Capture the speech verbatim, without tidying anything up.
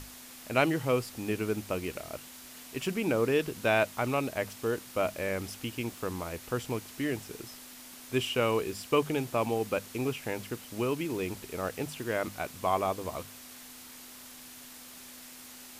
and I'm your host, Nirvin Tagirar. It should be noted that I'm not an expert, but am speaking from my personal experiences. This show is spoken in Tamil, but English transcripts will be linked in our Instagram at Valadavag.